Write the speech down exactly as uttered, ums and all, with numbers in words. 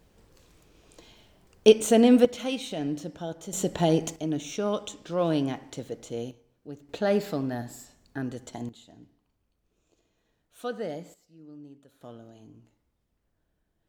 It's an invitation to participate in a short drawing activity with playfulness and attention. For this, you will need the following: